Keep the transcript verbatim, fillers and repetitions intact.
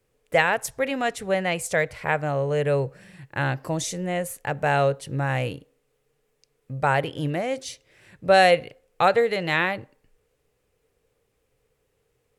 that's pretty much when I start having a little uh, consciousness about my body image. But other than that,